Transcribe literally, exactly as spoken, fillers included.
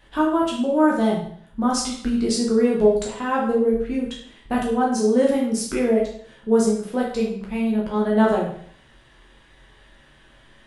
How much more, then, must it be disagreeable to have the repute that one's living spirit was inflicting pain upon another,